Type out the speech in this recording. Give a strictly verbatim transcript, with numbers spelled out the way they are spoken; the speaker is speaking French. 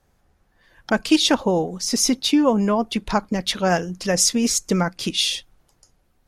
Markicheho se situe au nord du parc naturel de la Suisse de Markiche.